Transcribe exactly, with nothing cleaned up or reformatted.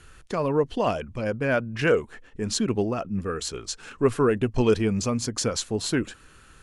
Galla replied by a bad joke in suitable Latin verses, referring to Politian's unsuccessful suit.